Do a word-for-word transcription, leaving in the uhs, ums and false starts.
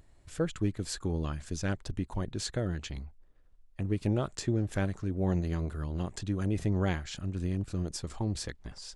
The first week of school life is apt to be quite discouraging, and we cannot too emphatically warn the young girl not to do anything rash under the influence of homesickness.